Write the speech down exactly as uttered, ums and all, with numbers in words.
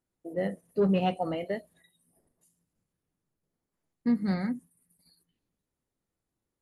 Tu me recomenda? Uhum.